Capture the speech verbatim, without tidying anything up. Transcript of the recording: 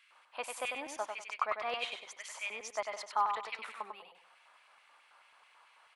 His sins of his degradation is the sins that has parted him from me.